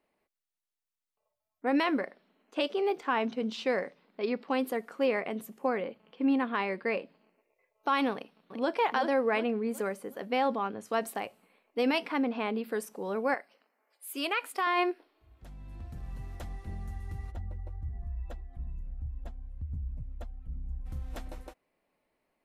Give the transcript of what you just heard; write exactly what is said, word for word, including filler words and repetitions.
Remember, taking the time to ensure that your points are clear and supported can mean a higher grade. Finally, look at other writing resources available on this website. They might come in handy for school or work. See you next time!